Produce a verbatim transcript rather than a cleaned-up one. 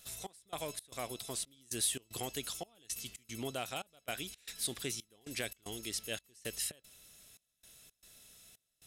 France-Maroc sera retransmise sur grand écran à l'Institut du monde arabe à Paris. Son président, Jack Lang, espère que cette fête